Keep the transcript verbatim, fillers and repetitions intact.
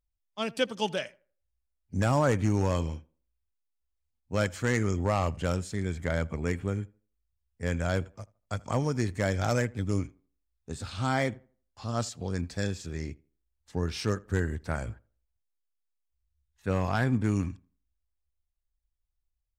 on a typical day? Now I do, um, well, I train with Rob Johnson, this guy up in Lakeland. And I've, I'm with these guys. I like to do as high possible intensity for a short period of time. So I'm doing